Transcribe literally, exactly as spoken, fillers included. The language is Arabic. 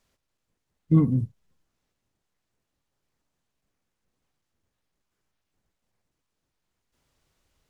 م-